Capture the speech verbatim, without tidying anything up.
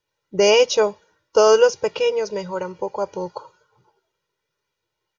De hecho, todos los pequeños mejoran poco a poco.